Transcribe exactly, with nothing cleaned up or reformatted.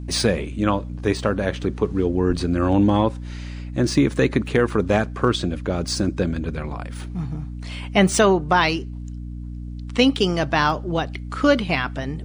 say. You know, they start to actually put real words in their own mouth and see if they could care for that person if God sent them into their life. Mm-hmm. And so by thinking about what could happen,